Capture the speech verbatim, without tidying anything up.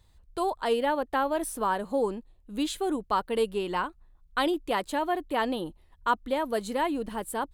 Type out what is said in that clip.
तो ऐरावतावर स्वार होऊन विश्वरूपाकडे गेला आणि त्याच्यावर त्याने आपल्या वज्रायुधाचा